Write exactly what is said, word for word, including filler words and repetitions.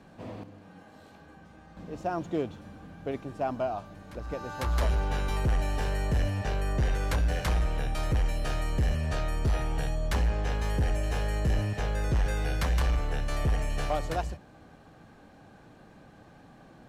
It sounds good, but it can sound better. Let's get this one started. Right, so that's